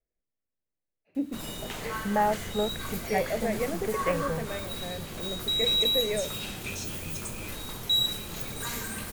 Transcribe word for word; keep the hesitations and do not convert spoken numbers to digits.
Mouse look Ay, o sea, detection yo no sé qué tengo ese disabled. man, o sea, no sé qué, qué te dio.